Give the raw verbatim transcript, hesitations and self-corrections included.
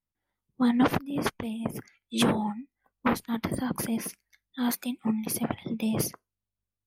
One of these plays, "Joan", was not a success, lasting only several days.